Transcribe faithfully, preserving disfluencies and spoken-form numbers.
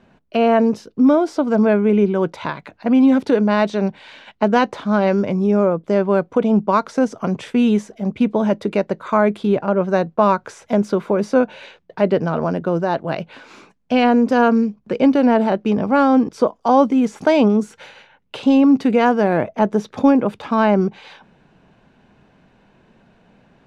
And most of them were really low tech. I mean, you have to imagine at that time in Europe, they were putting boxes on trees and people had to get the car key out of that box and so forth. So I did not want to go that way. And um, the internet had been around. So all these things came together at this point of time